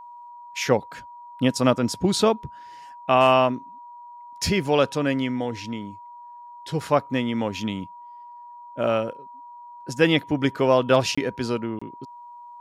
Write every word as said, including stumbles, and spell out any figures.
šok. Něco na ten způsob. A ty vole, to není možný. To fakt není možný. Uh, Zdeněk publikoval další epizodu